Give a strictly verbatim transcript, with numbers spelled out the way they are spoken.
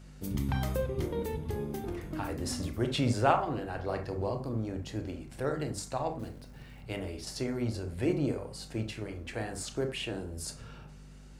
Hi, this is Richie Zahn, and I'd like to welcome you to the third installment in a series of videos featuring transcriptions